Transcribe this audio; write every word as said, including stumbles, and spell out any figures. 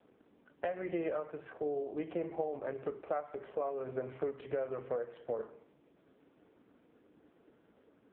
Every day after school, we came home and put plastic flowers and fruit together for export.